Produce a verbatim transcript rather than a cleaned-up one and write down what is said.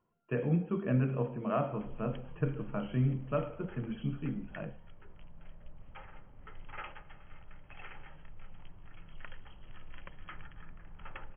Der Umzug endet auf dem Rathausplatz, der zu Fasching Platz des himmlischen Friedens heißt.